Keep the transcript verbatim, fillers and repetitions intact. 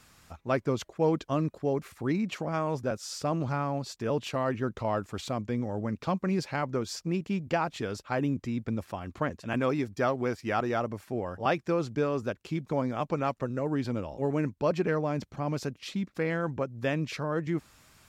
like those quote-unquote free trials that somehow still charge your card for something, or when companies have those sneaky gotchas hiding deep in the fine print. And I know you've dealt with yada yada before, like those bills that keep going up and up for no reason at all, or when budget airlines promise a cheap fare but then charge you